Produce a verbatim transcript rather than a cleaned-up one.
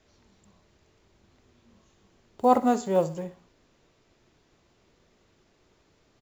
порно звезды